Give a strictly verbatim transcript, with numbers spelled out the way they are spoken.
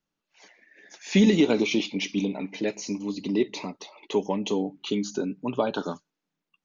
Viele ihrer Geschichten spielen an Plätzen, wo sie gelebt hat: Toronto, Kingston und weitere.